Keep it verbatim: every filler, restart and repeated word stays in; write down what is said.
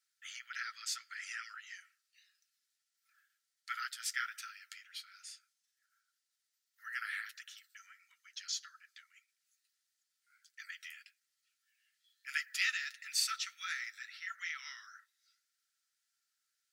he would have us obey him or you. But I just got to tell you, Peter says, we're going to have to keep doing what we just started doing. And they did. And they did it in such a way that here we are,